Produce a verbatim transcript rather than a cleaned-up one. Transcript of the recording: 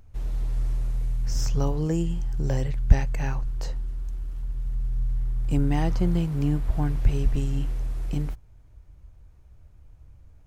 Slowly let it back out. Imagine a newborn baby in